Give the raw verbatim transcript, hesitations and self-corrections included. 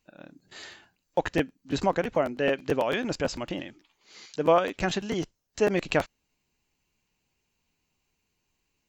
Och det, vi smakade på den, det, det var ju en espresso martini. Det var kanske lite mycket kaffe.